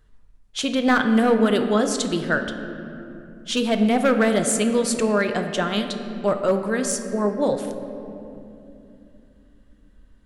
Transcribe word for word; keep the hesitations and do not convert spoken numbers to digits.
She did not know what it was to be hurt. She had never read a single story of giant or ogress or wolf.